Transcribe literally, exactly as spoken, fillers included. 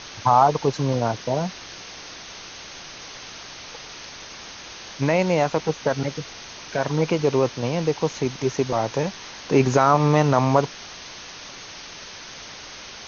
Hard कुछ नहीं आता। नहीं नहीं, ऐसा कुछ करने की करने की जरूरत नहीं है। देखो सीधी सी बात है, तो एग्जाम में नंबर